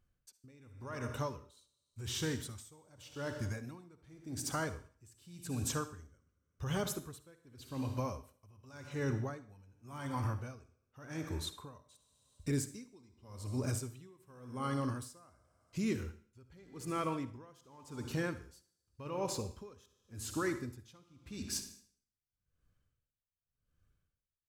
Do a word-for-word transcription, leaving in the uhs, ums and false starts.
Made of brighter colors, the shapes are so abstracted that knowing the painting's title is key to interpreting them. Perhaps the perspective is from above, of a black-haired white woman lying on her belly, her ankles crossed. It is equally plausible as a view of her lying on her side. Here, the paint was not only brushed onto the canvas, but also pushed and scraped into chunky peaks